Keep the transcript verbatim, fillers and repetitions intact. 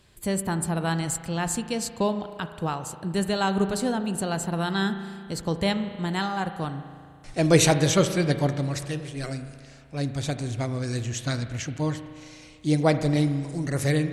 tant sardanes clàssiques com actuals. Des de l'agrupació d'Amics de la Sardana escoltem Manel Alarcón. Hem baixat de sostre, d'acord amb els temps, ja l'any passat ens vam haver d'ajustar de pressupost i enguany tenim un referent